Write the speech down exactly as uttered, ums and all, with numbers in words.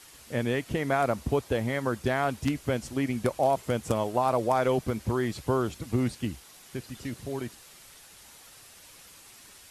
and they came out and put the hammer down. Defense leading to offense on a lot of wide open threes first. Vuski, fifty-two forty.